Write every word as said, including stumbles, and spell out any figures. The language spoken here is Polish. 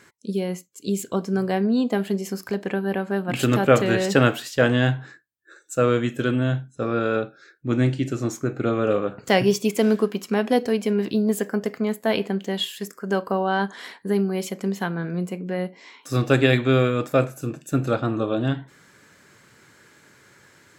jest i z odnogami, tam wszędzie są sklepy rowerowe, warsztaty. To naprawdę ściana przy ścianie, całe witryny, całe budynki to są sklepy rowerowe. Tak, jeśli chcemy kupić meble, to idziemy w inny zakątek miasta i tam też wszystko dookoła zajmuje się tym samym, więc jakby... To są takie jakby otwarte centra handlowe, nie?